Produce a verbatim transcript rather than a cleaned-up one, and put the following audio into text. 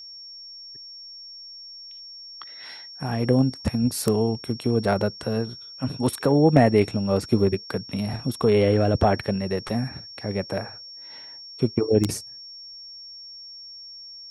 I don't think so, क्योंकि वो ज़्यादातर उसका वो मैं देख लूँगा, उसकी कोई दिक्कत नहीं है, उसको एआई वाला पार्ट करने देते हैं, क्या कहता है? क्योंकि वो रिस